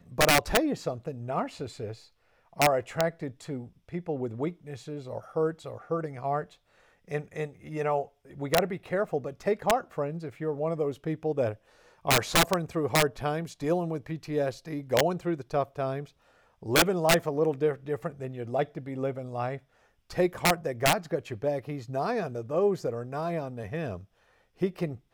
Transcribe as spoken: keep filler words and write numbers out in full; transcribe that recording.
But I'll tell you something, narcissists are attracted to people with weaknesses or hurts or hurting hearts. And, and you know, we got to be careful, but take heart, friends, if you're one of those people that are suffering through hard times, dealing with P T S D, going through the tough times, living life a little diff- different than you'd like to be living life. Take heart that God's got your back. He's nigh unto those that are nigh unto Him. He can